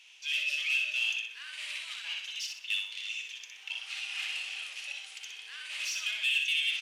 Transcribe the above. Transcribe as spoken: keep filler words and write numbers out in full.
Quanto ne sappiamo dei libri di Harry Potter? Ne sappiamo relativamente